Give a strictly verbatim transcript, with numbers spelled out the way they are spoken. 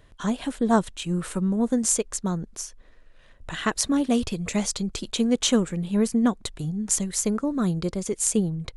I have loved you for more than six months. Perhaps my late interest in teaching the children here has not been so single-minded as it seemed.